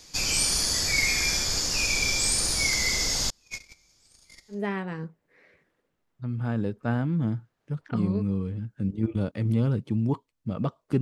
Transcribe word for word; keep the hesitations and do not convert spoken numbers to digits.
Tham gia vào. Năm hai lẻ tám hả? Rất nhiều Ừ. người hả? Hình như là em nhớ là Trung Quốc mà Bắc Kinh